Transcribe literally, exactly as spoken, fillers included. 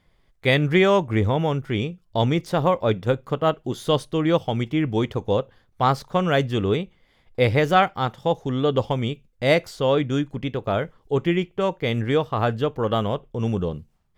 কেন্দ্ৰীয় গৃহমন্ত্ৰী অমিত শ্বাহৰ অধ্যক্ষতাত উচ্চস্তৰীয় সমিতিৰ বৈঠকত পাঁচখন ৰাজ্যলৈ এহেজাৰ আঠশ ষোল্ল দশমিক এক ছয় দুই কোটি টকাৰ অতিৰিক্ত কেন্দ্ৰীয় সাহায্য প্ৰদানত অনুমোদন